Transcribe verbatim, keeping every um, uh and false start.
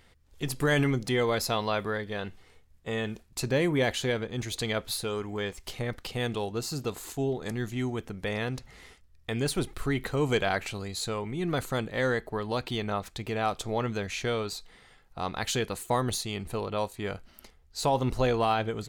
It's Brandon with D I Y Sound Library again, and today we actually have an interesting episode with Camp Candle. This is the full interview with the band, and this was pre-COVID actually, so me and my friend Eric were lucky enough to get out to one of their shows, um, actually at the Pharmacy in Philadelphia. Saw them play live. It was